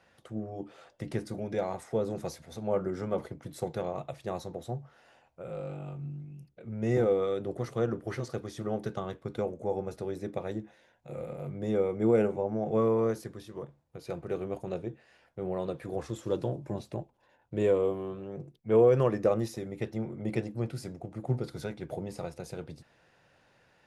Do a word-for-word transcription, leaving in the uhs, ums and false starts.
tout, des quêtes secondaires à foison. Enfin, c'est pour ça, moi, le jeu m'a pris plus de cent heures à, à finir à cent pour cent. Euh, mais euh, donc, moi, je croyais que le prochain serait possiblement peut-être un Harry Potter ou quoi, remasterisé pareil. Euh, mais, euh, mais ouais, vraiment, ouais, ouais, ouais, c'est possible, ouais. C'est un peu les rumeurs qu'on avait. Mais bon, là, on n'a plus grand-chose sous la dent pour l'instant. Mais, euh, mais ouais, ouais, non, les derniers, c'est mécaniquement, mécaniquement et tout, c'est beaucoup plus cool parce que c'est vrai que les premiers, ça reste assez répétitif.